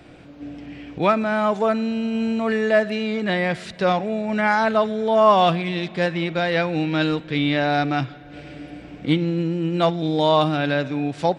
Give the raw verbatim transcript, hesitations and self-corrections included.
وما ظن الذين يفترون على الله الكذب يوم القيامة إن الله لذو فضل